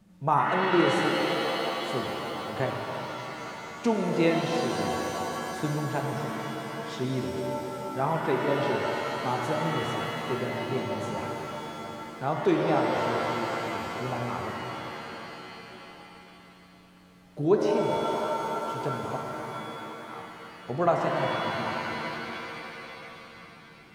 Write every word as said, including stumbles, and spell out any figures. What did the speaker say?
马恩列斯是 OK， 中间是孙中山的字，十一路，然后这边是马兹恩列斯，这边是列宁斯大，然后对面是湖南马路。国庆是这么放，我不知道现在怎么放。